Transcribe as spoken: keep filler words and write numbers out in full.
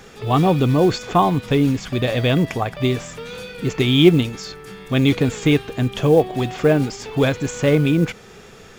One of the most fun things with an event like this is the evenings, when you can sit and talk with friends who has the same interest.